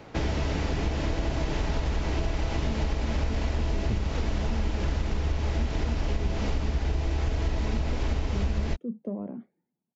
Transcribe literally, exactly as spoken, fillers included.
Tuttora.